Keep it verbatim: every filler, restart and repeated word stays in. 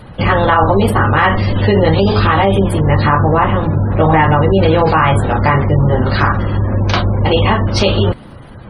ทางเราก็ไม่สามารถคืนเงินให้ลูกค้าได้จริงๆนะคะเพราะว่าทางโรงแรมเราไม่มีนโยบายสำหรับการคืนเงินค่ะอันนี้ถ้าเช็คอิน